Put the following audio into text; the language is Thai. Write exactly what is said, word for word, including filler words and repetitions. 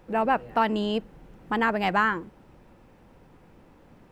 แล้วแบบตอนนี้มะนาวเป็นไงบ้าง